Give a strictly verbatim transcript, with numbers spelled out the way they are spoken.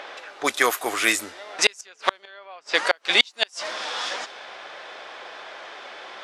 путевку в жизнь. Здесь я сформировался как личность.